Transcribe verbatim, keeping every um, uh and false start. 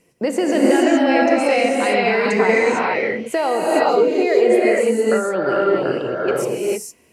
This is another way to say I'm very tired. So the key here is this early. It's